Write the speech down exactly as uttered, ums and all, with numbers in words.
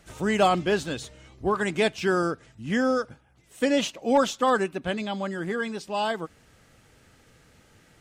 Freed on Business. We're going to get your year finished or started, depending on when you're hearing this live. Or